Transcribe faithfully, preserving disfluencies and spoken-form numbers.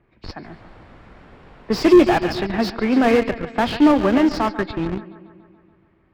Center. The City of Evanston has green-lighted the professional women's soccer team